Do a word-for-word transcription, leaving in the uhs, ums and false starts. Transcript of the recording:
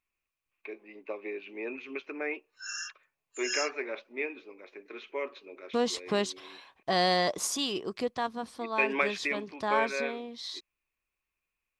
um bocadinho talvez menos, mas também estou em casa, gasto menos, não gasto em transportes, não gasto Pois, pois. em... Ah, sim, o que eu estava a E falar tenho mais das tempo para... vantagens.